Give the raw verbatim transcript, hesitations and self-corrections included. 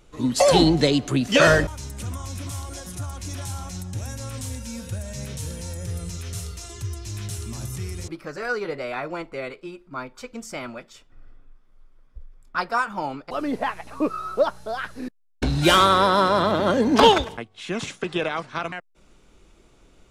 whose team they preferred. Yeah. Because earlier today, I went there to eat my chicken sandwich. I got home. Let me have it. Yawn. I just figured out how to...